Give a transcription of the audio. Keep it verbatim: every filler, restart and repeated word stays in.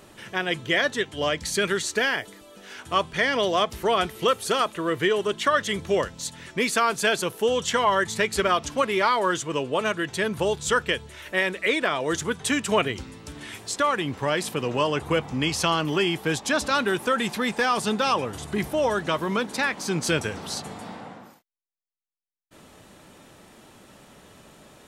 and a gadget-like center stack. A panel up front flips up to reveal the charging ports. Nissan says a full charge takes about twenty hours with a one hundred ten volt circuit and eight hours with two twenty. Starting price for the well-equipped Nissan Leaf is just under thirty-three thousand dollars before government tax incentives.